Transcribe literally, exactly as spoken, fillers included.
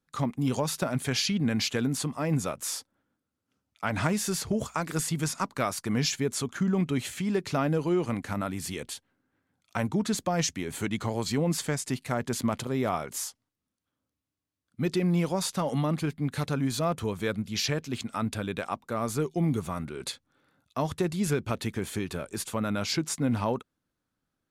kommt Niroste an verschiedenen Stellen zum Einsatz. Ein heißes, hochaggressives Abgasgemisch wird zur Kühlung durch viele kleine Röhren kanalisiert. Ein gutes Beispiel für die Korrosionsfestigkeit des Materials. Mit dem Nirosta ummantelten Katalysator werden die schädlichen Anteile der Abgase umgewandelt. Auch der Dieselpartikelfilter ist von einer schützenden Haut